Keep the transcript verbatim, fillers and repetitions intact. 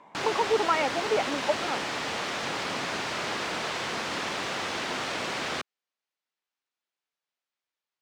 มึงเข้ากูทำไมอ่ะกูไม่ได้อยากมึงคบอ่ะ